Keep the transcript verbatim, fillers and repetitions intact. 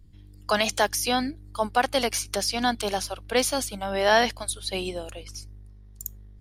Con esta acción, comparte la excitación ante las sorpresas y novedades con sus seguidores.